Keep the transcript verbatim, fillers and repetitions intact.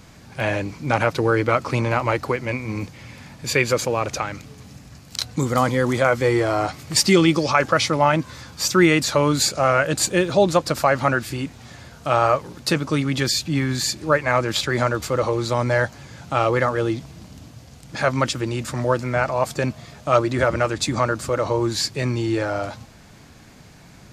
and not have to worry about cleaning out my equipment, and it saves us a lot of time. Moving on here, we have a uh, Steel Eagle high pressure line. It's three eighths hose. Uh, it's, it holds up to five hundred feet. Uh, typically we just use, right now there's three hundred foot of hose on there. Uh, we don't really have much of a need for more than that often. Uh, we do have another two hundred foot of hose in the uh,